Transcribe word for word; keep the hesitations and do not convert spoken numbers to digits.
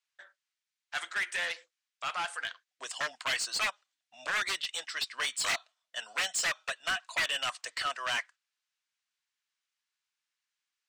Have a great day. Bye-bye for now. With home prices up, mortgage interest rates up, and rents up, but not quite enough to counteract